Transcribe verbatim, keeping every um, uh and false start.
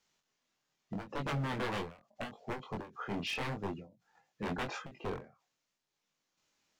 Il est également lauréat, entre autres, des prix Charles Veillant et Gottfried Keller.